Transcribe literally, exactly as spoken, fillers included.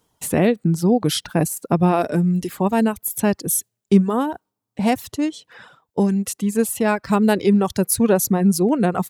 selten so gestresst, aber, ähm, die Vorweihnachtszeit ist immer heftig und dieses Jahr kam dann eben noch dazu, dass mein Sohn dann auf